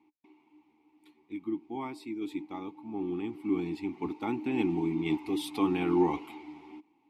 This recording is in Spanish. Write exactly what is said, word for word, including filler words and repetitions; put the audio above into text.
El grupo ha sido citado como una influencia importante en el movimiento stoner rock.